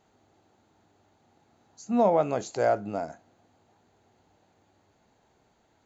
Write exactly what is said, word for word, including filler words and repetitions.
снова ночь ты одна